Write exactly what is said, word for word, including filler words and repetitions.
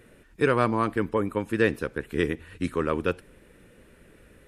Eravamo anche un po' in confidenza perché i collaudatori